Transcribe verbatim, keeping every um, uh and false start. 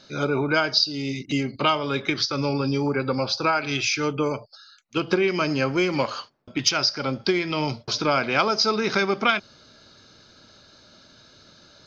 регуляції і правила, які встановлені урядом Австралії щодо дотримання вимог під час карантину в Австралії. Але це лихо, і ви правильно